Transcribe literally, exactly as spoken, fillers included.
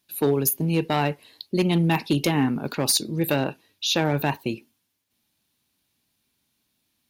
fall as the nearby Linganmakki Dam across River Sharavathi.